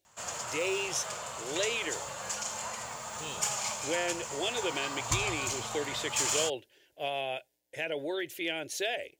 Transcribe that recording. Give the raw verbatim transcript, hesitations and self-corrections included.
Days later, hmm. when one of the men, McGeaney, who's thirty-six years old, uh, had a worried fiancée.